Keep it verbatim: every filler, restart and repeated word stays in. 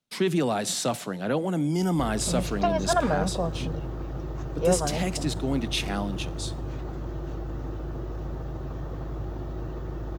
trivialize suffering. I don't want to minimize suffering in this passage. But this text is going to challenge us.